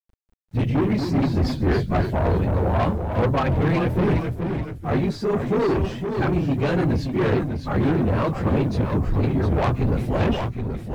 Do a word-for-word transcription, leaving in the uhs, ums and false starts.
Did you receive the Spirit by following the law, or by hearing of faith? Are you so foolish? Having begun in the Spirit, are you now trying to complete your walk in the flesh?